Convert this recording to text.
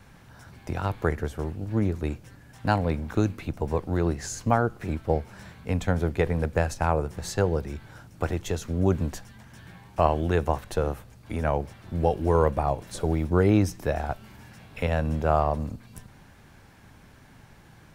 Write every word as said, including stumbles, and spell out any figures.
The operators were really not only good people, but really smart people in terms of getting the best out of the facility, but it just wouldn't uh, live up to, you know, what we're about. So we raised that, and um,